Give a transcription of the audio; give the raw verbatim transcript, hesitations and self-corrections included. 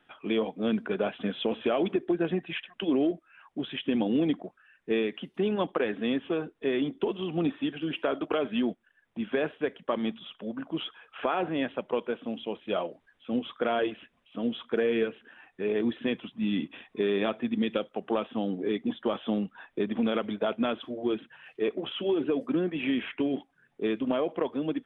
lei orgânica da assistência social, e depois a gente estruturou o Sistema Único, é, que tem uma presença é, em todos os municípios do estado do Brasil. Diversos equipamentos públicos fazem essa proteção social. São os CRAs, são os CREAS, eh, os centros de eh, atendimento à população eh, em situação eh, de vulnerabilidade nas ruas. Eh, o SUAS é o grande gestor eh, do maior programa de